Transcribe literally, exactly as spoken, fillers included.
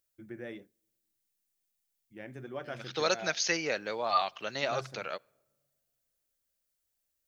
في البدايه. يعني انت دلوقتي عشان اختبارات تبقى... نفسيه اللي هو عقلانيه اكتر. أو...